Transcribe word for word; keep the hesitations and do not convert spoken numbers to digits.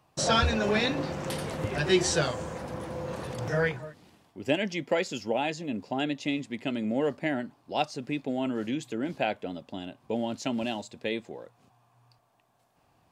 Sun in the wind? I think so. Very hard. With energy prices rising and climate change becoming more apparent, lots of people want to reduce their impact on the planet, but want someone else to pay for it.